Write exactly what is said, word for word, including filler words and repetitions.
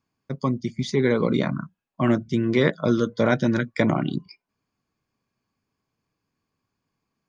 Universitat Pontifícia Gregoriana, on obtingué el doctorat en dret canònic.